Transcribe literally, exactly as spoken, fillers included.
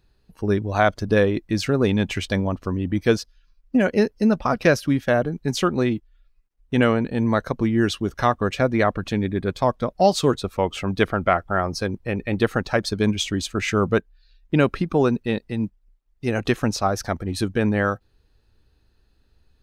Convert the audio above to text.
hopefully we'll have today is really an interesting one for me because, you know, in, in the podcast we've had, and, and certainly, you know, in, in my couple of years with Cockroach, had the opportunity to talk to all sorts of folks from different backgrounds and, and, and different types of industries for sure. But, you know, people in, in, in, you know, different size companies who've been there